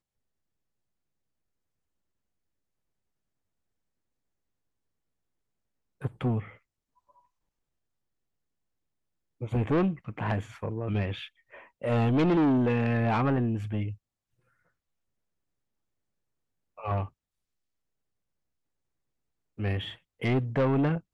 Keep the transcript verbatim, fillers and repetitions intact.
الطور. الزيتون، كنت حاسس والله. ماشي. آه مين اللي عمل النسبية؟ اه. ماشي. ايه الدولة